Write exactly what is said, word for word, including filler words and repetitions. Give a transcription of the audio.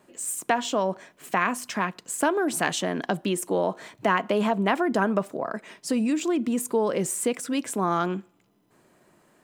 special fast-tracked summer session of B-School that they have never done before. So usually B-School is six weeks long.